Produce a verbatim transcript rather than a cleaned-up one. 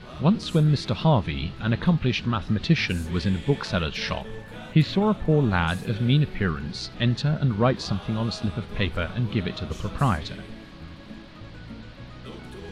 Once when Mister Harvey, an accomplished mathematician, was in a bookseller's shop, he saw a poor lad of mean appearance enter and write something on a slip of paper and give it to the proprietor.